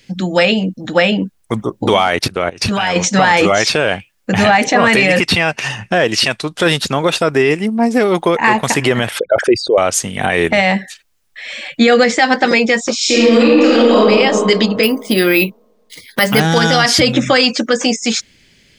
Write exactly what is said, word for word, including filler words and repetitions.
Dwayne, Dwayne, O Du- o Dwight, Dwight. É, o- Dwight, pronto, Dwight. Dwight é. O Dwight é Pronto, ele maneiro. que tinha. É, ele tinha tudo pra gente não gostar dele, mas eu, eu, go- eu Ah, conseguia me cara. afe- afeiçoar, assim, a ele. É. E eu gostava também de assistir muito no começo The Big Bang Theory. Mas depois eu Ah, achei que sim. foi, tipo assim, se